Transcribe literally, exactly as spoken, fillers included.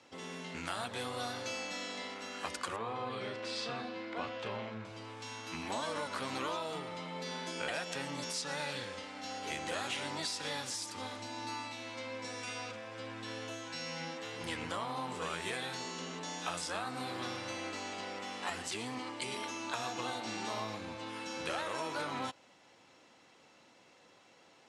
Набело откроется потом. Мой рок-н-ролл — это не цель и даже не средство, не новое, а заново один и об одном. Дорога